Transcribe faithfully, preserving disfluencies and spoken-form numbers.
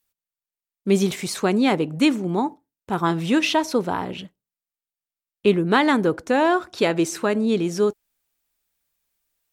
Mais il fut soigné avec dévouement par un vieux chat sauvage. Et le malin docteur, qui avait soigné les autres